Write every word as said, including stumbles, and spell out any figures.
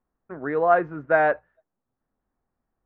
realize is that